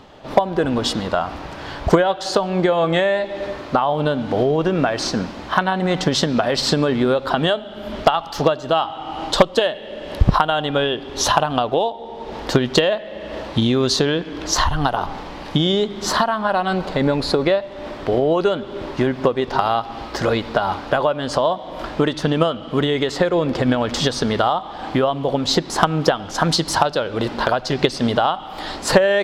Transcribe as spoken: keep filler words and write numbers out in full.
포함되는 것입니다. 구약 성경에 나오는 모든 말씀, 하나님이 주신 말씀을 요약하면 딱 두 가지다. 첫째, 하나님을 사랑하고, 둘째, 이웃을 사랑하라. 이 사랑하라는 계명 속에 모든 율법이 다 들어있다라고 하면서 우리 주님은 우리에게 새로운 계명을 주셨습니다. 요한복음 십삼 장 삼십사 절 우리 다 같이 읽겠습니다. 새